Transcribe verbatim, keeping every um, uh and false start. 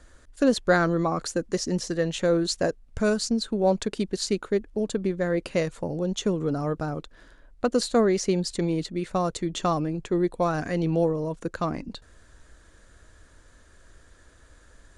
Phyllis Brown remarks that this incident shows that persons who want to keep a secret ought to be very careful when children are about, but the story seems to me to be far too charming to require any moral of the kind.